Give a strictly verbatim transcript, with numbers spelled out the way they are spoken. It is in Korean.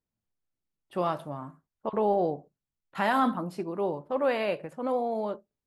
좋아, 좋아. 서로 다양한 방식으로 서로의 그 선호